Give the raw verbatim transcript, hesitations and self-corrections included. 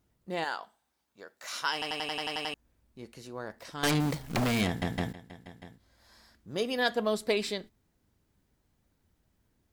Now, you're kind, because you are a kind man. Maybe not the most patient,